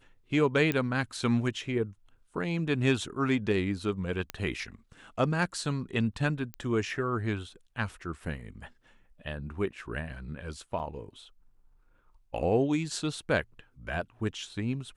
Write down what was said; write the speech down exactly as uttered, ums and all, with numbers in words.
He obeyed a maxim which he had framed in his early days of meditation, a maxim intended to assure his after-fame, and which ran as follows: "Always suspect that which seems